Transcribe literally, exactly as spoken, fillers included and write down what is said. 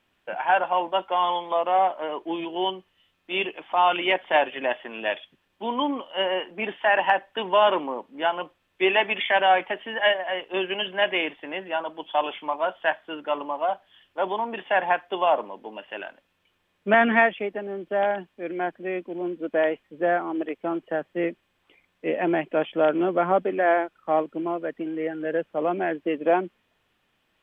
hər halda qanunlara uyğun bir fəaliyyət sərgiləsinlər. Bunun bir sərhəddi varmı? Yəni, belə bir şəraitə siz özünüz nə deyirsiniz? Yəni, bu çalışmağa, səssiz qalmağa və bunun bir sərhəddi varmı bu məsələnin? Mən hər şeydən öncə, hörmətli Quluncu bəy, sizə Amerikan səsi e, əməkdaşlarına və ha belə xalqıma və dinləyənlərə salam ərz edirəm.